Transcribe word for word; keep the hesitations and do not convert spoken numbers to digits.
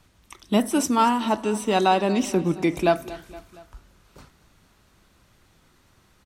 Letztes Mal hat es ja leider nicht so gut geklappt.